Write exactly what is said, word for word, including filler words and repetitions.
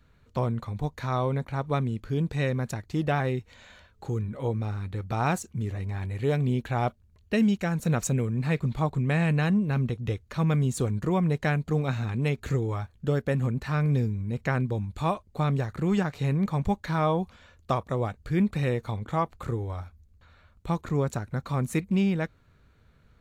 ตนของพวกเขานะครับว่ามีพื้นเพมาจากที่ใดคุณโอมาเดอะบัสมีรายงานในเรื่องนี้ครับได้มีการสนับสนุนให้คุณพ่อคุณแม่นั้นนำเด็กๆเข้ามามีส่วนร่วมในการปรุงอาหารในครัวโดยเป็นหนทางหนึ่งในการบ่มเพาะความอยากรู้อยากเห็นของพวกเขาต่อประวัติพื้นเพของครอบครัวพ่อครัวจากนครซิดนีย์และ